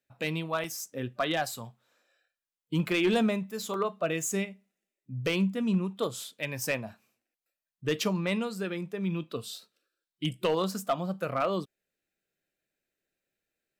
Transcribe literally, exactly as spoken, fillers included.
Pennywise el payaso, increíblemente solo aparece veinte minutos en escena. De hecho, menos de veinte minutos. Y todos estamos aterrados.